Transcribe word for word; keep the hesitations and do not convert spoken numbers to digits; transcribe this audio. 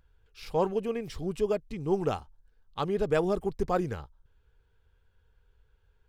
সর্বজনীন শৌচাগারটি নোংরা। আমি এটা ব্যবহার করতে পারি না।